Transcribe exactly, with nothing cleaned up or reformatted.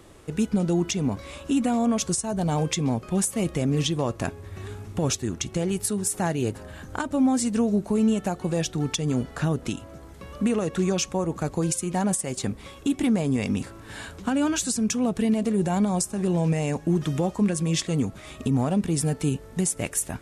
Je bitno da učimo i da ono što sada naučimo postaje temelj života. Poštuj učiteljicu, starijeg, a pomozi drugu koji nije tako vešt u učenju kao ti. Bilo je tu još poruka kojih se i danas sećam i primenjujem ih. Ali ono što sam čula pre nedelju dana ostavilo me u dubokom razmišljanju i moram priznati bez teksta.